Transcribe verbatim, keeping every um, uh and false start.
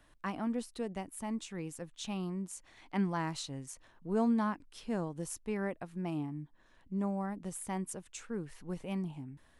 I understood that centuries of chains and lashes will not kill the spirit of man, nor the sense of truth within him.